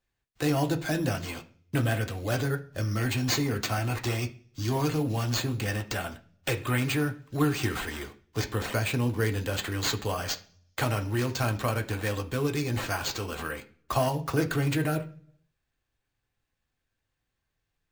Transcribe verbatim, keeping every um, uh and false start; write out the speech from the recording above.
They all depend on you. No matter the weather, emergency, or time of day, you're the ones who get it done. At Grainger, we're here for you with professional-grade industrial supplies. Count on real-time product availability and fast delivery. Call click grainger dot com.